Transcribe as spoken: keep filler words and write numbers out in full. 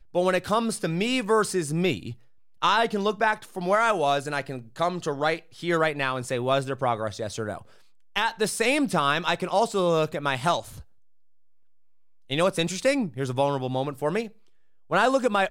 But when it comes to me versus me, I can look back from where I was and I can come to right here, right now and say, was there progress, yes or no? At the same time, I can also look at my health. And you know what's interesting? Here's a vulnerable moment for me. When I look at my